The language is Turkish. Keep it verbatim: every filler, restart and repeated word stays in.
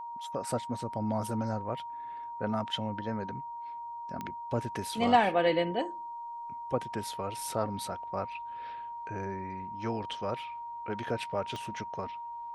sa- saçma sapan malzemeler var. Ben ne yapacağımı bilemedim. Yani bir patates Neler var. var elinde? Patates var, sarımsak var, e, yoğurt var ve birkaç parça sucuk var.